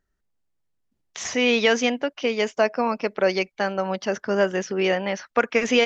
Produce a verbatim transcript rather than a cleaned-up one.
Sí, yo siento que ella está como que proyectando muchas cosas de su vida en eso, porque si